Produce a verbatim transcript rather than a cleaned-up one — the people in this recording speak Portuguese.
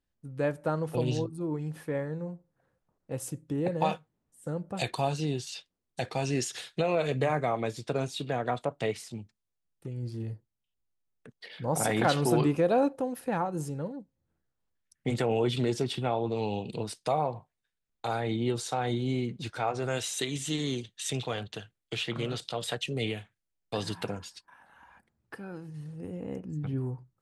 Deve estar no Pois famoso Inferno S P, é, né? qua- é Sampa. quase isso. É quase isso. Não, é B H, mas o trânsito de B H tá péssimo. Entendi. Nossa, Aí, cara, não sabia tipo, que era tão ferrado assim, não? então hoje mesmo eu tive aula no, no hospital. Aí eu saí de casa era seis e cinquenta. Eu cheguei no hospital sete e meia por causa do trânsito. Caraca, velho.